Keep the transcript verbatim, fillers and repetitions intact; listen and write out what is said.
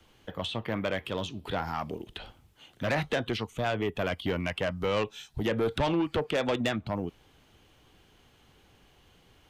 a szakemberekkel az ukrán háborút. Mert rettentő sok felvételek jönnek ebből, hogy ebből tanultok-e, vagy nem tanult.